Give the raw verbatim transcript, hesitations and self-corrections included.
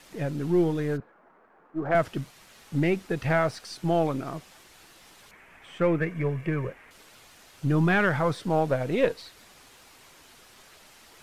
And the rule is you have to make the task small enough so that you'll do it, no matter how small that is.